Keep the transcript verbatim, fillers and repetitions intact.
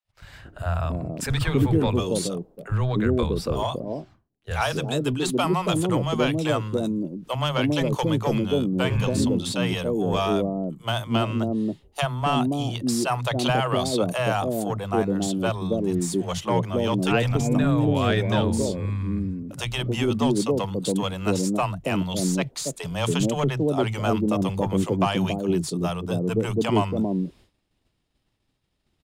Um, det ska bli kul fotboll. Bosa. Roger Bosa. Ja. Yes. Nej, det blir, det blir spännande för de har verkligen de har verkligen kommit igång nu, Bengals som du säger, och, men, men hemma i Santa Clara så är forty-niners väldigt svårslagna och jag tycker nästan know, I know. Mm. jag tycker det bjuder åt så att de står i nästan en komma sextio, men jag förstår ditt argument att de kommer från bye week och lite sådär, och det, det brukar man